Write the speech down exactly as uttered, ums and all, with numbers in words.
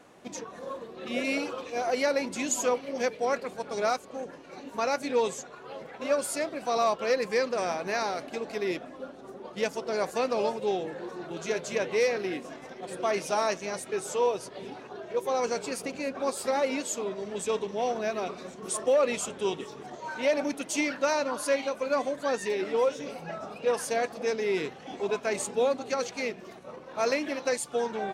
E, e além disso, é um repórter fotográfico maravilhoso. E eu sempre falava para ele, vendo né, aquilo que ele ia fotografando ao longo do, do, do dia a dia dele, as paisagens, as pessoas. Eu falava, Jotinha, você tem que mostrar isso no Museu do Mon, né, na, expor isso tudo. E ele muito tímido, ah, não sei, então eu falei, não, vamos fazer. E hoje deu certo dele poder estar expondo, que eu acho que além de ele estar expondo